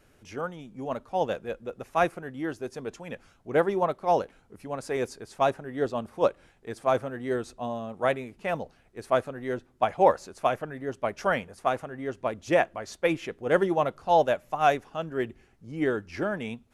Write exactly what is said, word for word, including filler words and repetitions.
journey you want to call that, the, the, the five hundred years that's in between it, whatever you want to call it. If you want to say it's, it's five hundred years on foot, it's five hundred years on riding a camel, it's five hundred years by horse, it's five hundred years by train, it's five hundred years by jet, by spaceship, whatever you want to call that five hundred year journey,